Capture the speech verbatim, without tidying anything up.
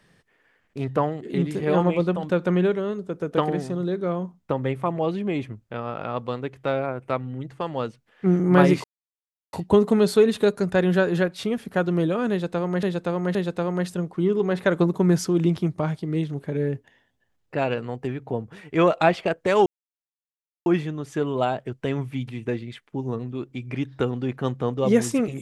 Então, eles É uma realmente banda que estão tá, tá melhorando, tá, tá, tá crescendo tão, legal. tão bem famosos mesmo. É uma, é uma banda que tá, tá muito famosa. Mas e Mas Qu- Quando começou eles a cantarem, já, já tinha ficado melhor, né? Já tava mais, já tava mais, já tava mais tranquilo. Mas, cara, quando começou o Linkin Park mesmo, cara. é- cara, não teve como. Eu acho que até hoje no celular eu tenho vídeos da gente pulando e gritando e cantando a E música assim,